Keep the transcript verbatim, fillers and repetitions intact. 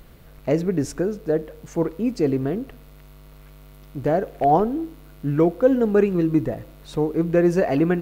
as we discussed that for each element their own local numbering will be there. So if there is an element